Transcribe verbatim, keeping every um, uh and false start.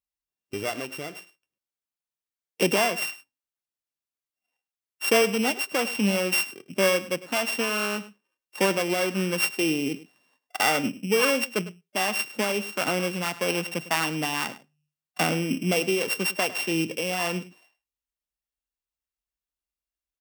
Does that make sense? It does. So the next question is the, the pressure for the load and the speed. Um, where is the best place for owners and operators to find that? Um, maybe it's the spec sheet. And